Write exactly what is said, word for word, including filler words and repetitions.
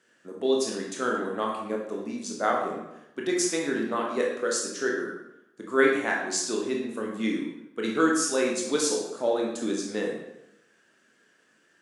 The bullets in return were knocking up the leaves about him, but Dick's finger did not yet press the trigger. The great hat was still hidden from view, but he heard Slade's whistle calling to his men.